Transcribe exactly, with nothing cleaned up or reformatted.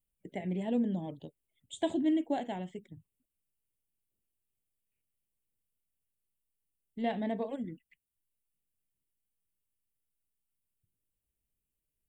تعمليها لهم النهارده، مش تاخد منك وقت على فكره. لا، ما انا بقول لك.